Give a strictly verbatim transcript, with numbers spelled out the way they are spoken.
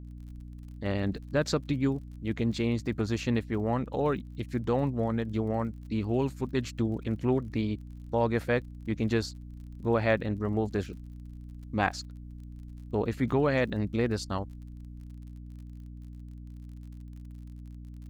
And that's up to you. You can change the position if you want, or if you don't want it, you want the whole footage to include the fog effect, you can just go ahead and remove this mask. So if we go ahead and play this now,